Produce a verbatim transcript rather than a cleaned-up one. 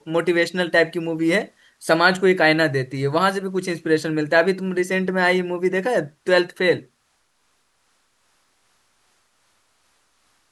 Motivational type की movie है, समाज को एक आईना देती है, वहां से भी कुछ इंस्पिरेशन मिलता है। अभी तुम रिसेंट में आई मूवी देखा है, ट्वेल्थ फेल?